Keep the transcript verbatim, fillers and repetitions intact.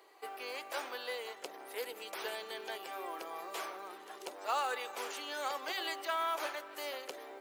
के कमले फिर भी चैन नहीं आना, सारी खुशियां मिल जावन ते